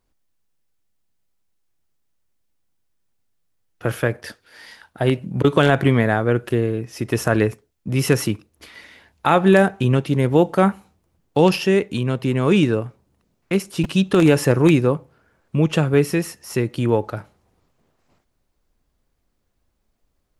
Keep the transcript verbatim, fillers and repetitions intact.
Perfecto. Ahí voy con la primera, a ver que, si te sale. Dice así, habla y no tiene boca, oye y no tiene oído. Es chiquito y hace ruido, muchas veces se equivoca.